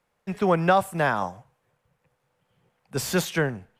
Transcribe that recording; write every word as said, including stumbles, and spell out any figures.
through enough now. The cistern